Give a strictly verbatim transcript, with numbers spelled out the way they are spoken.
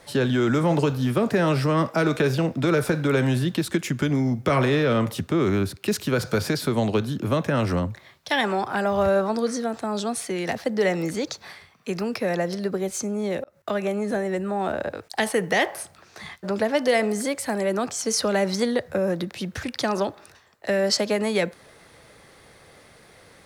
qui a lieu le vendredi vingt et un juin à l'occasion de la fête de la musique. Est-ce que tu peux nous parler un petit peu, euh, qu'est-ce qui va se passer ce vendredi vingt et un juin ? Carrément. Alors, euh, vendredi vingt et un juin, c'est la fête de la musique. Et donc, euh, la ville de Brétigny euh, organise un événement euh, à cette date. Donc, la fête de la musique, c'est un événement qui se fait sur la ville euh, depuis plus de quinze ans. Euh, chaque année, il y a